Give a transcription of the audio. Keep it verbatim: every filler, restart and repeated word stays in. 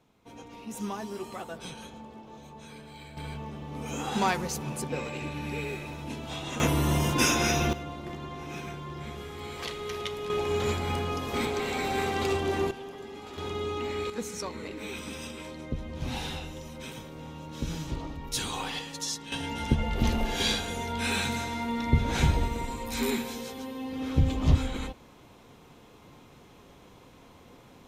He's my little brother. My responsibility. This is on me. Do it.